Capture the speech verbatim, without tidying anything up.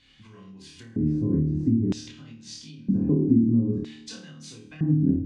Brum was very sorry to see his kind scheme to help these lovers turn out so badly.